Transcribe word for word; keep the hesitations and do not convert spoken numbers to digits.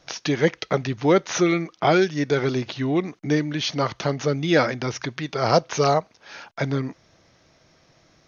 direkt an die Wurzeln all jeder Religion, nämlich nach Tansania in das Gebiet Ahadza, einem